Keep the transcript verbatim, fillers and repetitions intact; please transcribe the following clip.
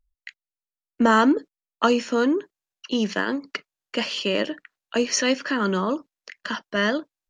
Mam, oedd hwn, ifanc, gellir, oesoedd canol, capel,